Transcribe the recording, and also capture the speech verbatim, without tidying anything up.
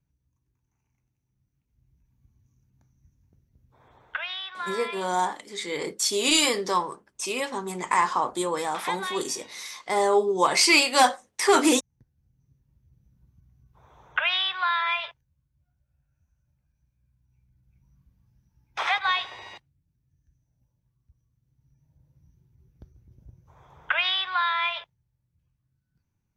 你这个就是体育运动、体育方面的爱好比我要丰富一些。呃，我是一个特别